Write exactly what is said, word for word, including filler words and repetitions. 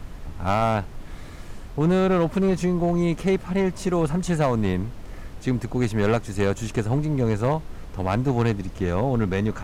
아, 오늘은 오프닝의 주인공이 케이 팔일칠오 삼칠사오님 지금 듣고 계시면 연락주세요. 주식회사 홍진경에서 더 만두 보내드릴게요. 오늘 메뉴